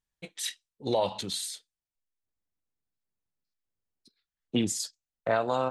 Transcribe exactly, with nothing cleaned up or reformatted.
White Lotus. Isso. Ela